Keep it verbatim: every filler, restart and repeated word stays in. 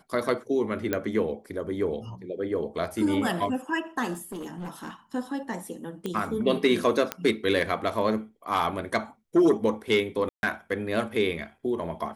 ค่อยๆพูดมาทีละประโยคทีละประโยคทีละประโยคแล้วทีนี้เหมือนค่อยๆไต่เสียงเหรอคะค่อยๆไต่เสียงดนตรีขึ้นดนตรีเขาจะปิดไปเลยครับแล้วเขาก็อ่าเหมือนกับพูดบทเพลงตัวนั้นเป็นเนื้อเพลงอ่ะพูดออกมาก่อน